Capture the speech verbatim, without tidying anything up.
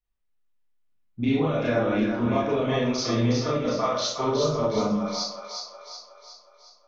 Viu a terra i probablement s'alimenten de parts tous de plantes.